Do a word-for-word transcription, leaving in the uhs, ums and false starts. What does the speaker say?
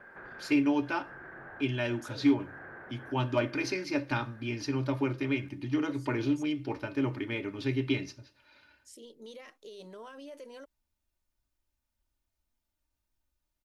se nota en la educación. Y cuando hay presencia también se nota fuertemente. Entonces yo creo que por eso es muy importante lo primero. No sé qué piensas. Sí, mira, eh, no había tenido